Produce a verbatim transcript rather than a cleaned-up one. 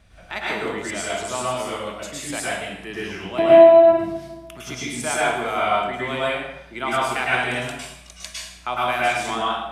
echo preset, is also a two second digital delay, which you can set with uh, pre-delay. You can also cap it in how fast you want.